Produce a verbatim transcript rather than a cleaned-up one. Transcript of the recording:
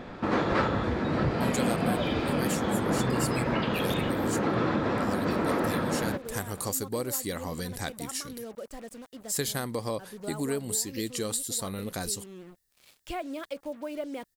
اونجا قبلا مشروب فروشی اسم تنها کافه بار فیرهاون تبدیل شده. سه شنبه ها یه گروه موسیقی جاز تو سالن غذا